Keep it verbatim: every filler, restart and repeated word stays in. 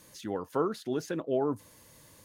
your first listen or